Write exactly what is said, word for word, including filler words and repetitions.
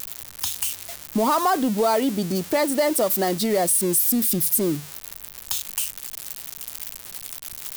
Muhammadu Buhari be the president of Nigeria since twenty fifteen.